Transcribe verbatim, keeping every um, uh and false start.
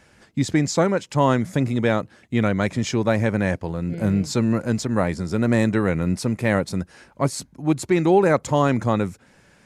You spend so much time thinking about, you know, making sure they have an apple and, mm. and some and some raisins and a mandarin and some carrots. And I would spend all our time kind of